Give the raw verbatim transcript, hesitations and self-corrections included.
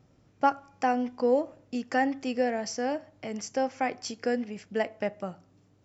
Pak Thong Ko Ikan Tiga Rasa and Stir Fried Chicken with black pepper